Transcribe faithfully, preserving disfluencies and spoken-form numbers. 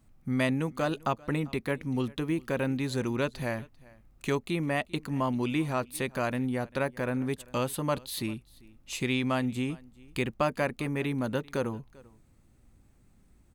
ਮੈਨੂੰ ਕੱਲ੍ਹ ਆਪਣੀ ਟਿਕਟ ਮੁਲਤਵੀ ਕਰਨ ਦੀ ਜ਼ਰੂਰਤ ਹੈ ਕਿਉਂਕਿ ਮੈਂ ਇੱਕ ਮਾਮੂਲੀ ਹਾਦਸੇ ਕਾਰਨ ਯਾਤਰਾ ਕਰਨ ਵਿੱਚ ਅਸਮਰੱਥ ਸੀ। ਸ੍ਰੀਮਾਨ ਜੀ, ਕਿਰਪਾ ਕਰਕੇ ਮੇਰੀ ਮਦਦ ਕਰੋ।